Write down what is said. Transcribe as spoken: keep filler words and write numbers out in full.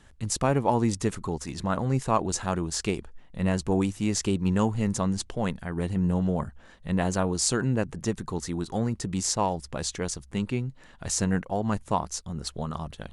In spite of all these difficulties, my only thought was how to escape, and as Boethius gave me no hint on this point, I read him no more, and as I was certain that the difficulty was only to be solved by stress of thinking, I centered all my thoughts on this one object.